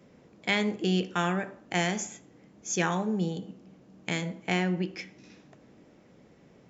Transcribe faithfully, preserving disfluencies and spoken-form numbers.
N A R S, Xiaomi and Airwick